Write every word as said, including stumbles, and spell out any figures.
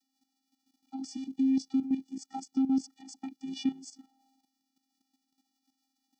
Oxy appears to meet his customers' expectations.